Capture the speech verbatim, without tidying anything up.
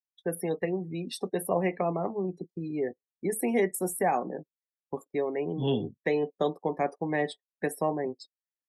Tipo assim, eu tenho visto o pessoal reclamar muito que isso em rede social, né, porque eu nem Hum. tenho tanto contato com médico pessoalmente.